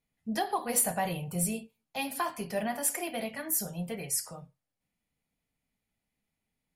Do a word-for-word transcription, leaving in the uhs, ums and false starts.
Dopo questa parentesi, è infatti tornata a scrivere canzoni in tedesco.